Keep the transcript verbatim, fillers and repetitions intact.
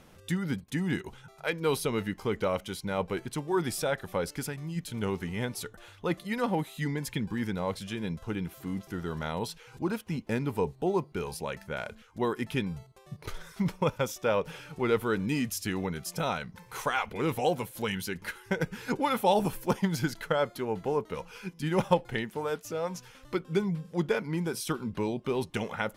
Do the doo-doo. I know some of you clicked off just now, but it's a worthy sacrifice because I need to know the answer. Like, you know how humans can breathe in oxygen and put in food through their mouths? What if the end of a bullet bill's like that, where it can blast out whatever it needs to when it's time? Crap, what if all the flames it what if all the flames is crap to a bullet bill? Do you know how painful that sounds? But then would that mean that certain bullet bills don't have